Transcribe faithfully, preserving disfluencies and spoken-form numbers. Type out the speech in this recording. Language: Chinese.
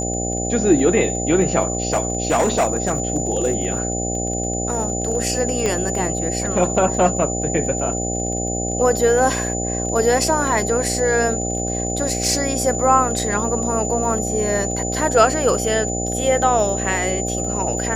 就是有点有点小小小小的像出国了一样。嗯，都市丽人的感觉是吗？对的。我觉得，我觉得上海就是就是吃一些 brunch， 然后跟朋友逛逛街。它它主要是有些街道还挺好看